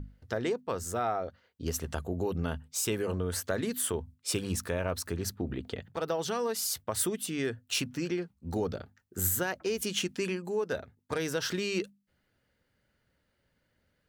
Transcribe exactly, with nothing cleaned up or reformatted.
Талепа за, если так угодно, северную столицу Сирийской Арабской Республики продолжалась, по сути, четыре года. За эти четыре года произошли